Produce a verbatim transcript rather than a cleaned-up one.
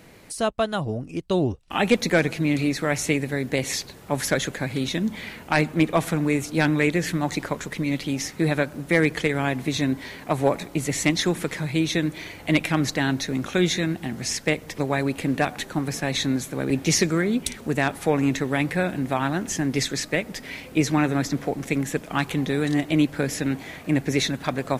sa panahong ito. I get to go to communities where I see the very best of social cohesion. I meet often with young leaders from multicultural communities who have a very clear-eyed vision of what is essential for cohesion, and it comes down to inclusion and respect, the way we conduct conversations, the way we disagree without falling into rancor and violence and disrespect is one of the most important things that I can do, and that any person in a position of public office